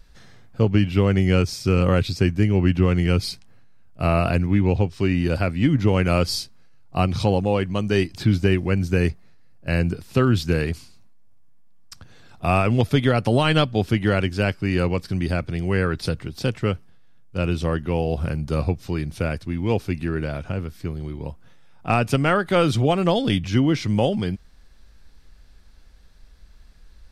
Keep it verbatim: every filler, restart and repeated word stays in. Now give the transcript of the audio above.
He'll be joining us, uh, or I should say Ding will be joining us, uh, and we will hopefully have you join us on Chol HaMoed Monday, Tuesday, Wednesday, and Thursday. Uh, and we'll figure out the lineup. We'll figure out exactly uh, what's going to be happening where, et cetera, et cetera. That is our goal, and uh, hopefully, in fact, we will figure it out. I have a feeling we will. Uh, it's America's one and only Jewish Moment.